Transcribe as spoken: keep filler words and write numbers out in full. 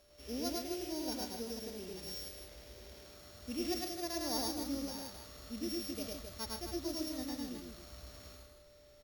大雨警報が発表されています。降り始めからの雨の量は指宿ではっぴゃくごじゅうななミリ、